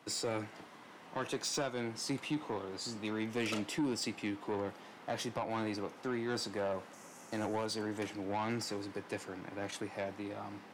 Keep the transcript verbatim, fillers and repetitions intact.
This uh, Arctic seven C P U cooler. This is the revision two of the C P U cooler. I actually bought one of these about three years ago, and it was a revision one, so it was a bit different. It actually had the um,